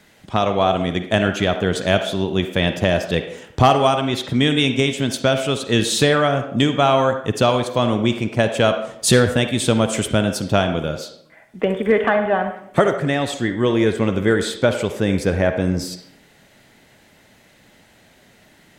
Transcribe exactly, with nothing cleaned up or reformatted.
Potawatomi. The energy out there is absolutely fantastic. Potawatomi's community engagement specialist is Sarah Neubauer. It's always fun when we can catch up. Sarah, thank you so much for spending some time with us. Thank you for your time, John. Heart of Canal Street really is one of the very special things that happens